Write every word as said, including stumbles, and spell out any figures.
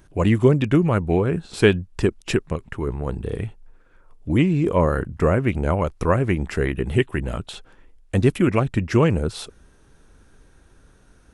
"What are you going to do, my boy?" said Tip Chipmunk to him one day. "We are driving now a thriving trade in hickory nuts, and if you would like to join us,